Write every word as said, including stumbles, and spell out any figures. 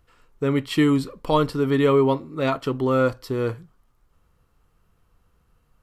Then we choose point of the video we want the actual blur to